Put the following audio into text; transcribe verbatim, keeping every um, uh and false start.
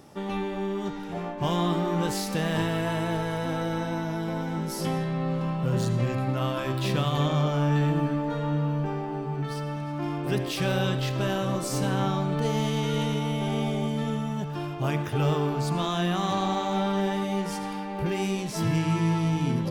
On the stairs as midnight chimes, the church bell sounding, I close my eyes, please heed